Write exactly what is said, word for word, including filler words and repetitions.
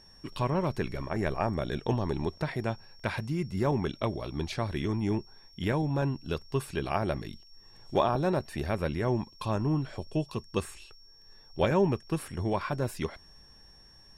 قررت الجمعية العامة للأمم المتحدة تحديد يوم الأول من شهر يونيو يوماً للطفل العالمي، وأعلنت في هذا اليوم قانون حقوق الطفل. ويوم الطفل هو حدث يحتفل